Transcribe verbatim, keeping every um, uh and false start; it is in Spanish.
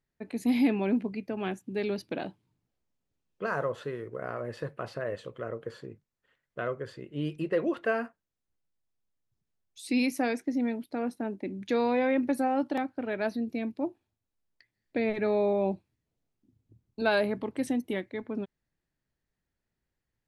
para que se demore un poquito más de lo esperado. Claro, sí, bueno, a veces pasa eso, claro que sí, claro que sí. ¿Y, y te gusta? Sí, sabes que sí me gusta bastante. Yo ya había empezado otra carrera hace un tiempo, pero la dejé porque sentía que pues no.